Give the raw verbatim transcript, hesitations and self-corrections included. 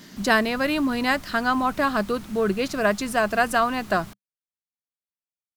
जानेवारी म्हयन्यांत हांगा मोठ्या हातूंत बोडगेश्वराची जात्रा जावन येता.